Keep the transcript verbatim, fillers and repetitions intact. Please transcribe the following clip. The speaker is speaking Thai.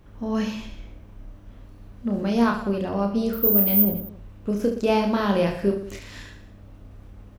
โอ้ยหนูไม่อยากคุยแล้วอะพี่คือวันนี้หนูรู้สึกแย่มากเลยอะคือ